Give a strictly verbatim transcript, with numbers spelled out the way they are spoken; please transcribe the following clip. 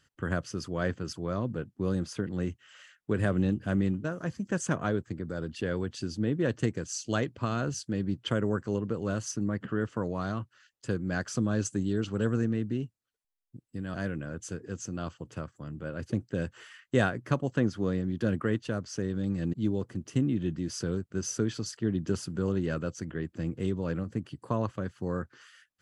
perhaps his wife as well, but William certainly would have an, in, I mean, that, I think that's how I would think about it, Joe, which is maybe I take a slight pause, maybe try to work a little bit less in my career for a while to maximize the years, whatever they may be. You know, I don't know. It's a, it's an awful tough one, but I think the, yeah, a couple things, William, you've done a great job saving and you will continue to do so. The Social Security disability, yeah, that's a great thing. Able, I don't think you qualify for,